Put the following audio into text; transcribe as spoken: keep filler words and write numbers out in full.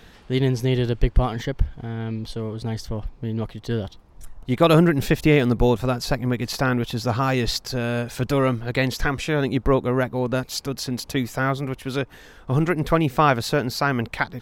Leanings needed a big partnership, um, so it was nice for me and Rocky to do that. You got one hundred fifty-eight on the board for that second wicket stand, which is the highest uh, for Durham against Hampshire. I think you broke a record that stood since two thousand, which was a one hundred twenty-five. A certain Simon Cat-